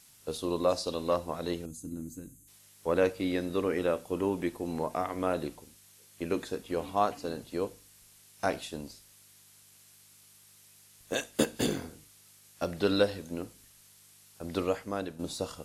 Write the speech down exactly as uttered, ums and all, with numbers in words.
Rasulullah sallallahu alaihi wasallam said, وَلَكِنْ يَنْظُرُ إِلَىٰ قُلُوبِكُمْ وَأَعْمَالِكُم. He looks at your hearts and at your actions. Abdullah ibn Abdul Rahman ibn Sakhr